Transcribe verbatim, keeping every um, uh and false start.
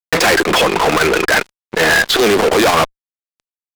ใจถึงผลของมันเหมือนกันนะฮะซึ่งอันนี้ผมก็ยอมรับ